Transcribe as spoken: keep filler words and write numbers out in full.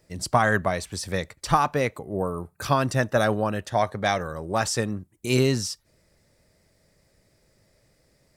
inspired by a specific topic or content that I want to talk about or a lesson is